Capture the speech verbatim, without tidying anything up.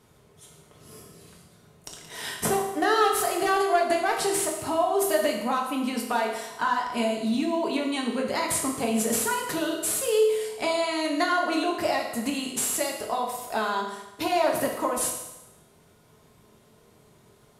So now, so in the other right direction, suppose that the graph induced by uh, uh, U union with X contains a cycle C, and now we look at the set of uh, pairs that correspond